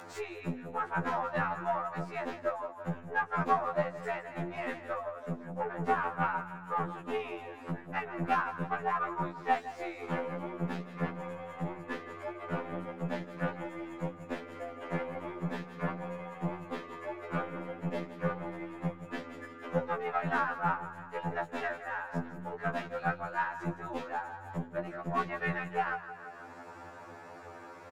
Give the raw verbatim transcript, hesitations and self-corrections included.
Si por falta de amor me siento naufrago de sentimientos. Una chava con sus jeans en un gato bailaba muy sexy. Junto a mí bailaba de lindas piernas, un cabello largo a la cintura. Me dijo, oye, ven acá.